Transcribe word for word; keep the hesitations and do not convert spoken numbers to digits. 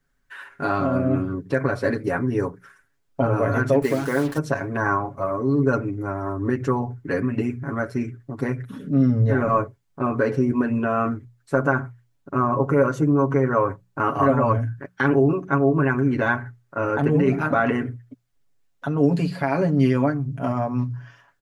Ờ, Ờ, chắc là sẽ được giảm nhiều. ồ, vậy Ờ, thì anh sẽ tốt tìm quá. cái khách sạn nào ở gần ờ, metro để mình đi anh và Thi. Ok. Ừ, dạ. Rồi, ờ, vậy thì mình ờ, sao ta? Ờ, ok, ở Sinh ok rồi, ờ, ở rồi. Rồi, Ăn uống, ăn uống mình ăn cái gì ta? Ờ, ăn tính uống đi ăn ba đêm. ăn uống thì khá là nhiều anh. Ờm,